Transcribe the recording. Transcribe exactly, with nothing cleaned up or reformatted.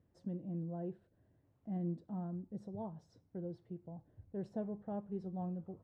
in life, and um, it's a loss for those people. There are several properties along the